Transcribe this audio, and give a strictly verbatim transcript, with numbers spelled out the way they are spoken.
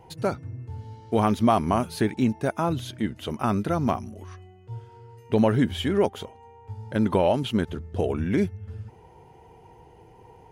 Och hans mamma ser inte alls ut som andra mammor. De har husdjur också. En gam som heter Polly.